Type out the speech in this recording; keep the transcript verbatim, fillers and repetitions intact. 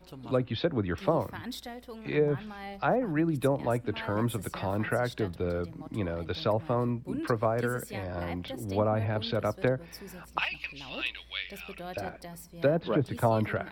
like you said with your phone. If I really don't like the terms of the contract of the, you know, the cell phone provider and what I have set up there, I can find a way out of that. That's just a contract.